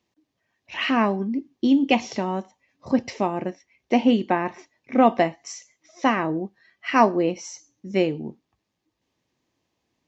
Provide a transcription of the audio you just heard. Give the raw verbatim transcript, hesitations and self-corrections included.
Rhawn, Ungelloedd, Chwitffordd, Deheubarth, Roberts, Thaw, Hawys, Dduw.